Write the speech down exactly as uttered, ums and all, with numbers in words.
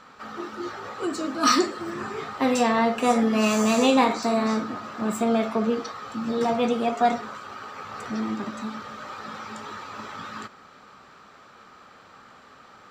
मुझे अरे यार करना है, मैं नहीं डरता यार, वैसे मेरे को भी लग रही है पर करना पड़ता है।